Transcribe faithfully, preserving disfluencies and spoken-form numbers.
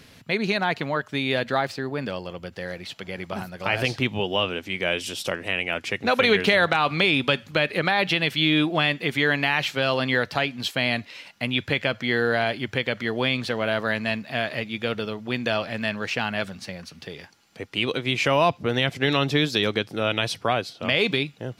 Maybe he and I can work the uh, drive-through window a little bit there, Eddie Spaghetti behind the glass. I think people will love it if you guys just started handing out chicken Nobody would care and... about me, but but imagine if you went if you're in Nashville and you're a Titans fan and you pick up your uh, you pick up your wings or whatever, and then uh, and you go to the window and then Rashaan Evans hands them to you. People, if you show up in the afternoon on Tuesday, you'll get a nice surprise. So. Maybe. Yeah.